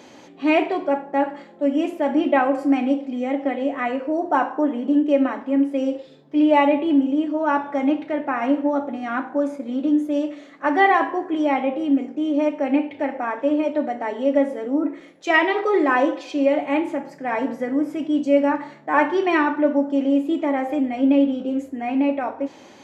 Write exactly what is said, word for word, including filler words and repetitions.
है तो कब तक। तो ये सभी डाउट्स मैंने क्लियर करे। आई होप आपको रीडिंग के माध्यम से क्लियरिटी मिली हो, आप कनेक्ट कर पाए हो अपने आप को इस रीडिंग से। अगर आपको क्लियरिटी मिलती है, कनेक्ट कर पाते हैं तो बताइएगा ज़रूर। चैनल को लाइक, शेयर एंड सब्सक्राइब ज़रूर से कीजिएगा ताकि मैं आप लोगों के लिए इसी तरह से नई नई रीडिंग्स, नए नए टॉपिक